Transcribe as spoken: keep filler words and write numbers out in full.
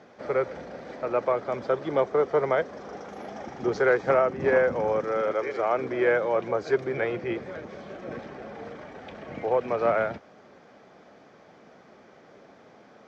अल्लाह पाक हम सब की मग़फ़िरत फरमाए। दूसरा अशरा भी है और रमज़ान भी है और मस्जिद भी नहीं थी, बहुत मज़ा आया।